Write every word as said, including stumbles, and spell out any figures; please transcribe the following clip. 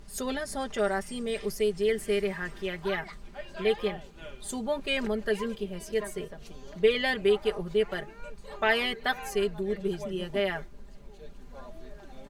सोलह सौ चौरासी में उसे जेल से रिहा किया गया, लेकिन सूबों के मुंतजिम की हैसियत से बेलर बे के ओहदे पर पाये तख्त से दूर भेज दिया गया।